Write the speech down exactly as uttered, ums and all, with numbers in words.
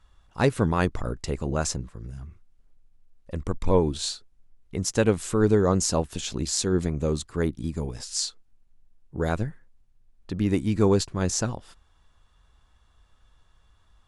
I, for my part, take a lesson from them and propose, instead of further unselfishly serving those great egoists, rather to be the egoist myself.